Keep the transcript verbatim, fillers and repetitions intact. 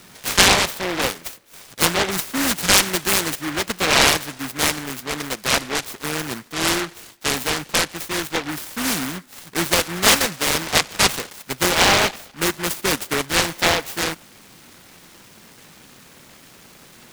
powerful ways. And what we see time and again, as you look at the lives of these men and these women that God works in and through for his own purposes, what we see is that none of them are perfect, that they all make mistakes. They have wrong thoughts.